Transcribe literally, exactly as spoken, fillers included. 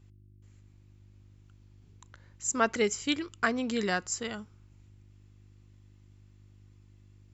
смотреть фильм аннигиляция